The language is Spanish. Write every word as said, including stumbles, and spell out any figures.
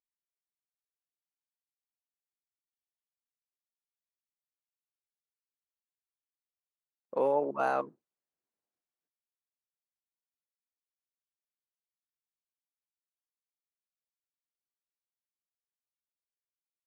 Oh, guau.